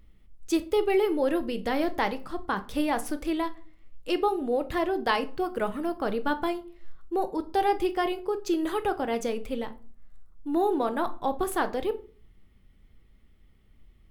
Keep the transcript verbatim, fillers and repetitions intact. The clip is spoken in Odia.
ଯେତେବେଳେ ମୋର ବିଦାୟ ତାରିଖ ପାଖେଇ ଆସୁଥିଲା ଏବଂ ମୋଠାରୁ ଦାୟିତ୍ୱ ଗ୍ରହଣ କରିବା ପାଇଁ ମୋ ଉତ୍ତରାଧିକାରୀଙ୍କୁ ଚିହ୍ନଟ କରାଯାଇଥିଲା, ମୋ ମନ ଅବସାଦରେ